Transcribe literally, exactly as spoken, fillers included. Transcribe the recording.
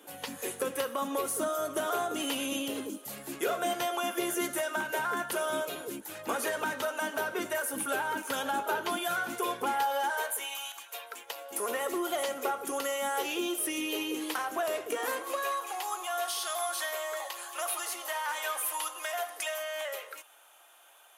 Quand t'es bon mot s'endormi, yo mené moi visiter Manhattan. Manger McDonald's, babiter sous Flatland. N'a pas New York tout paradis. Tourner boulem, bab tourner Haïti. Après quelques mois, moun yo changé. Le frigidaire yon fout mettre clé.